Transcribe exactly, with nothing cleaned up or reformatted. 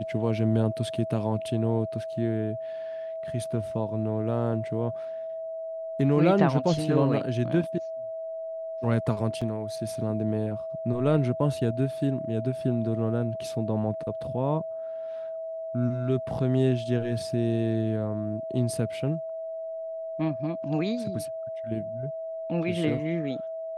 Tu vois, j'aime bien tout ce qui est Tarantino, tout ce qui est Christopher Nolan, tu vois. Et Oui, Nolan, je pense qu'il Tarantino, en a. oui. J'ai deux Ouais. films. Ouais, Tarantino aussi, c'est l'un des meilleurs. Nolan, je pense qu'il y a deux films. Il y a deux films de Nolan qui sont dans mon top trois. Le premier, je dirais, c'est euh, Inception. Mhm. C'est Oui, possible que tu l'aies vu, oui, c'est je l'ai sûr. vu, oui.